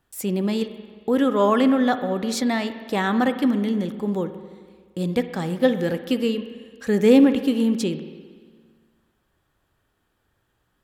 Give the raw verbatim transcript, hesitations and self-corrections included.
സിനിമയിൽ ഒരു റോളിനുള്ള ഓഡിഷനായി ക്യാമറയ്ക്ക് മുന്നിൽ നിൽക്കുമ്പോൾ എന്റെ കൈകൾ വിറയ്ക്കുകയും ഹൃദയമിടിക്കുകയും ചെയ്തു.